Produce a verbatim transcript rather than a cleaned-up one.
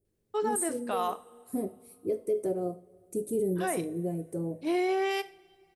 そうなんです無心で、か？はい、やってたらできるんではい。すよ、意外と。へえ。